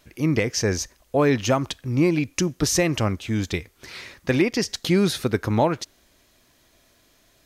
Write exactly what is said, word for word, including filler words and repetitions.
Index as oil jumped nearly two percent on Tuesday. The latest cues for the commodity